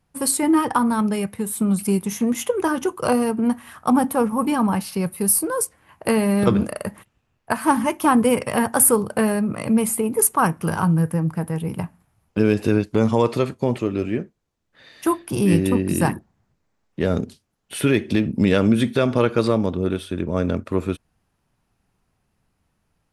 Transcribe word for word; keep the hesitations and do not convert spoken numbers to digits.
profesyonel anlamda yapıyorsunuz diye düşünmüştüm. Daha çok e, amatör, hobi amaçlı yapıyorsunuz. E, Tabii. ha, kendi e, asıl e, mesleğiniz farklı anladığım kadarıyla. Evet, evet, ben hava trafik kontrolörüyüm. Çok iyi, çok güzel. Ee, Yani sürekli, yani müzikten para kazanmadım, öyle söyleyeyim, aynen profesyonel.